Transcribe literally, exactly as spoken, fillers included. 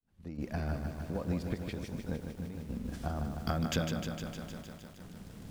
the uh, what these pictures mean, um, and um,